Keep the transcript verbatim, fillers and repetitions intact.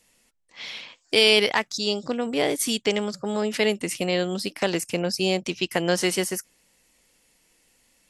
Eh, aquí en Colombia sí tenemos como diferentes géneros musicales que nos identifican. No sé si has